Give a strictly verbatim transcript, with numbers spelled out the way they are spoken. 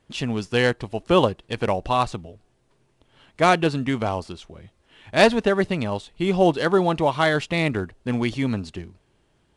was there to fulfill it if at all possible. God doesn't do vows this way. As with everything else, He holds everyone to a higher standard than we humans do.